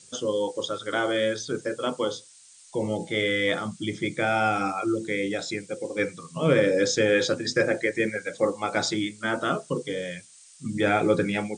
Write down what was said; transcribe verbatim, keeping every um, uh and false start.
o cosas graves, etcétera, pues como que amplifica lo que ella siente por dentro, ¿no? Eh, ese- esa tristeza que tiene de forma casi innata, porque ya lo tenía muy